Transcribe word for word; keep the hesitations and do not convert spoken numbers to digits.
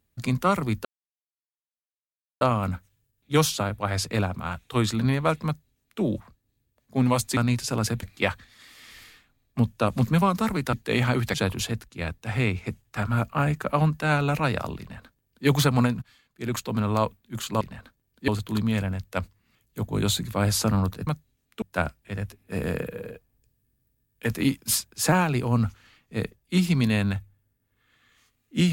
tarvitaan jossain vaiheessa elämää. Toisille niin ei välttämättä tuu, kun vasta niitä sellaisia hetkiä. Mutta, mutta me vaan tarvitaan ihan yhtä pysäytyshetkiä, että hei, että tämä aika on täällä rajallinen. Joku semmoinen, vielä yksi tuommoinen lau, yksi laulinen. Joku se tuli mieleen, että joku on jossakin vaiheessa sanonut, että, että, että, että, että sääli on ihminen,